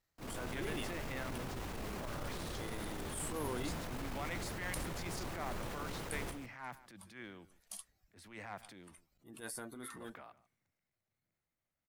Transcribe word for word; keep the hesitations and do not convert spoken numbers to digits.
O sea, yo le dije soy. We want to experience the peace of God. The first thing we have to do is we have to look up.